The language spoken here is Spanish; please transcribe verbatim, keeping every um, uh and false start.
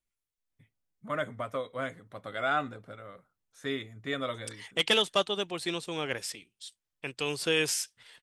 Bueno, es que un pato, bueno, es que un pato grande, pero sí, entiendo lo que dices. Es que los patos de por sí no son agresivos. Entonces,